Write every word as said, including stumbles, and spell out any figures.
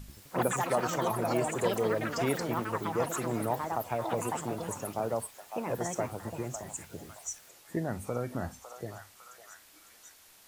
Und das ist, glaube ich, schon auch eine Geste der Loyalität gegenüber dem jetzigen noch Parteivorsitzenden Christian Waldorf, der bis zwanzig vierundzwanzig gewählt ist. Vielen Dank, Frederik Meis. Gerne.